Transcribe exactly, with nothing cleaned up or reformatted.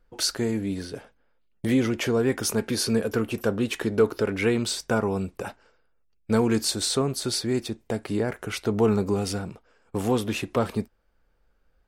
Пская виза. Вижу человека с написанной от руки табличкой «Доктор Джеймс, Торонто». На улице солнце светит так ярко, что больно глазам. В воздухе пахнет